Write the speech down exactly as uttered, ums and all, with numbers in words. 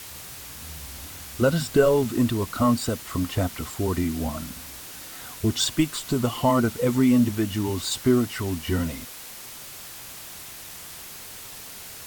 Let us delve into a concept from chapter forty-one, which speaks to the heart of every individual's spiritual journey.